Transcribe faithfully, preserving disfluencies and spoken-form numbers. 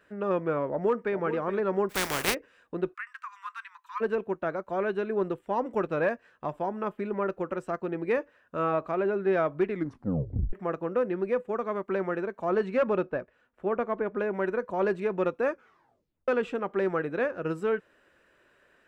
Amount pay ಮಾಡಿ online amount pay ಮಾಡಿ ಒಂದು ಪ್ರಿಂಟ್ ತಗೊಂಬಂದು ನಿಮ್ಮ ಕಾಲೇಜಲ್ಲಿ ಕೊಟ್ಟಾಗ ಕಾಲೇಜಲ್ಲಿ ಒಂದು ಫಾರ್ಮ್ ಕೊಡ್ತಾರೆ. ಆ ಫಾರ್ಮ್ನ ಫಿಲ್ ಮಾಡಿ ಕೊಟ್ಟರೆ ಸಾಕು, ನಿಮಗೆ ಕಾಲೇಜಲ್ಲಿ ಬಿ ಟಿ ಲಿಂಕ್ ಮಾಡಿಕೊಂಡು ನಿಮಗೆ ಫೋಟೋ ಕಾಪಿ ಅಪ್ಲೈ ಮಾಡಿದರೆ ಕಾಲೇಜ್ಗೆ ಬರುತ್ತೆ. ಫೋಟೋ ಕಾಪಿ ಅಪ್ಲೈ ಮಾಡಿದರೆ ಕಾಲೇಜ್ಗೆ ಬರುತ್ತೆ. ಇನ್ಸ್ಟಾಲೇಷನ್ ಅಪ್ಲೈ ಮಾಡಿದರೆ ರಿಸಲ್ಟ್